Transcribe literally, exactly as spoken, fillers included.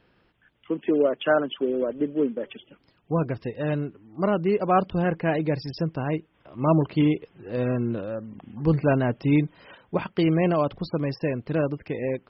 runtii waa challenge weeye waa dhib weyn baa jirta waa gartay mar haddii abaartu heerkaa ay gaarsiisan tahay maamulkii puntland aad tihiin wax qiimeyna oo aad ku samayseen tirada dadka ee